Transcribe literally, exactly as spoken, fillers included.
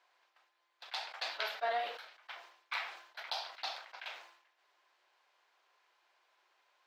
Mas peraí.